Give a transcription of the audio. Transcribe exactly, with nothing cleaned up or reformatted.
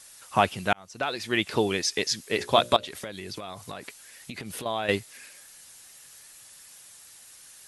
hiking down. So that looks really cool. It's it's it's quite budget friendly as well. Like you can fly